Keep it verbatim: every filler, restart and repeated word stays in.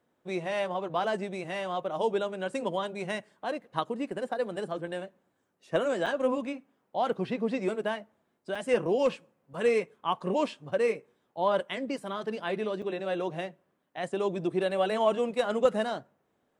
भी हैं, वहां पर बालाजी भी हैं, वहां पर अहोबिलम में नरसिंह भगवान भी हैं। अरे ठाकुर जी कितने सारे मंदिर साउथ इंडिया में, शरण में जाएं प्रभु की और खुशी खुशी जीवन बिताएं। तो ऐसे रोष भरे, आक्रोश भरे और एंटी सनातनी आइडियोलॉजी को लेने वाले लोग हैं, ऐसे लोग भी दुखी रहने वाले हैं। और जो उनके अनुगत है ना,